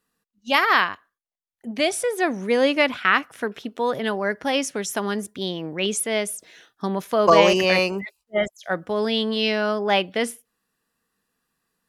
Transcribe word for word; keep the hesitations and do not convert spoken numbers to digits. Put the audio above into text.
Yeah. This is a really good hack for people in a workplace where someone's being racist, homophobic, or Bullying. sexist, or bullying you, like, this